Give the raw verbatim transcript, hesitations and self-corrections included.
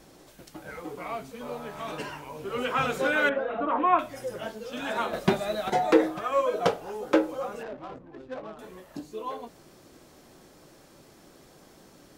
تعال شيلوا لي حالة شيلوا لي حالة سلام عبد الرحمن شيل لي حالة